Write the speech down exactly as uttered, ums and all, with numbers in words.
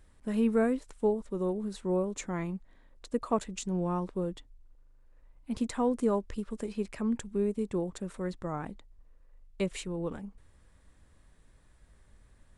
For he rode forth with all his royal train to the cottage in the wild wood. And he told the old people that he had come to woo their daughter for his bride, if she were willing.